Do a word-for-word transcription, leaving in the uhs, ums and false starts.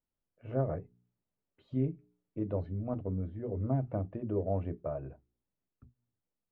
Jarrets, pieds et dans une moindre mesure mains teintés d'orangé pâle.